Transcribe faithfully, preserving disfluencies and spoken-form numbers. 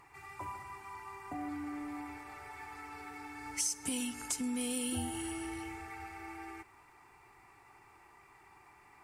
Speak to me.